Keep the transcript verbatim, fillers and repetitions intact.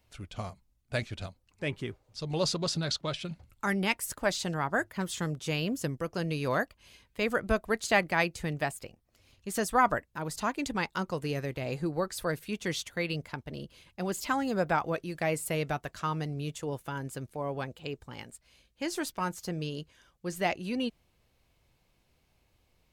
through Tom. Thank you, Tom. Thank you. So, Melissa, what's the next question? Our next question, Robert, comes from James in Brooklyn, New York. Favorite book, Rich Dad Guide to Investing. He says, Robert, I was talking to my uncle the other day who works for a futures trading company and was telling him about what you guys say about the common mutual funds and four oh one k plans. His response to me was that you need